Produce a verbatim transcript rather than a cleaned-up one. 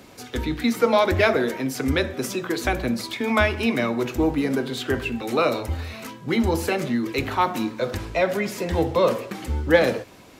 If you piece them all together and submit the secret sentence to my email, which will be in the description below, we will send you a copy of every single book read